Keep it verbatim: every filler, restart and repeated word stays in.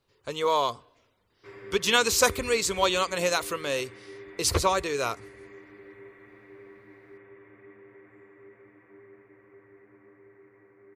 And you are. But do you know the second reason why you're not going to hear that from me is because I do that.